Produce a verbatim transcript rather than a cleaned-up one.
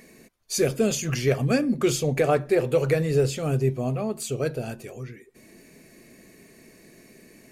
Certains suggèrent même que son caractère d'organisation indépendante serait à interroger.